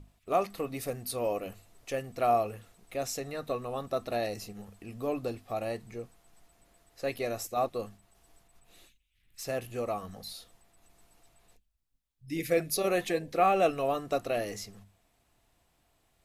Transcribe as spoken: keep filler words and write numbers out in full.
L'altro difensore centrale che ha segnato al novantatreesimo il gol del pareggio, sai chi era stato? Sergio Ramos. Difensore centrale al novantatreesimo.